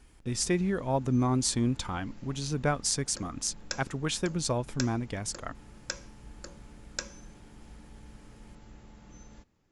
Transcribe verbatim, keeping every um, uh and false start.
They stayed here all the monsoon time, which is about six months, after which they resolved for Madagascar.